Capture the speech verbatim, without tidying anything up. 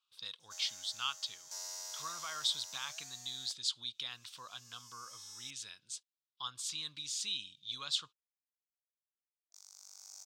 it or choose not to. Coronavirus was back in the news this weekend for a number of reasons. On C N B C, U S